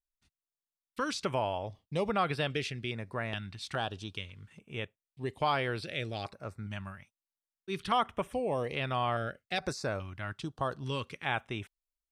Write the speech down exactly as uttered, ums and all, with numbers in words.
First of all, Nobunaga's Ambition being a grand strategy game, it requires a lot of memory. We've talked before in our episode, our two-part look at the